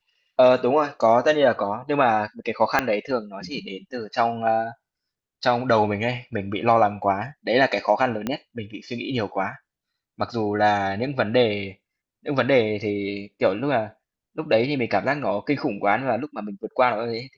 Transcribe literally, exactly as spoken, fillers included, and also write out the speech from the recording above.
Ờ, đúng rồi, có, tất nhiên là có, nhưng mà cái khó khăn đấy thường nó chỉ đến từ trong, a, trong đầu mình ấy, mình bị lo lắng quá, đấy là cái khó khăn lớn nhất, mình bị suy nghĩ nhiều quá. Mặc dù là những vấn đề những vấn đề thì, kiểu, lúc là lúc đấy thì mình cảm giác nó kinh khủng quá, nhưng mà lúc mà mình vượt qua nó rồi ấy